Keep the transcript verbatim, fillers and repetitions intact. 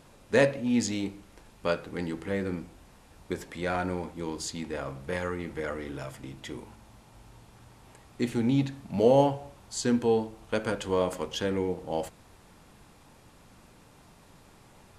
that easy, but when you play them with piano, you'll see they are very, very lovely too. If you need more simple repertoire for cello or